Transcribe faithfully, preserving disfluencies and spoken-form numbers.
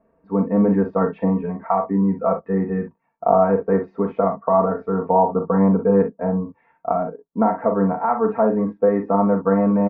So when images start changing and copy needs updated, uh, if they've switched out products or evolved the brand a bit, and uh, not covering the advertising space on their brand name,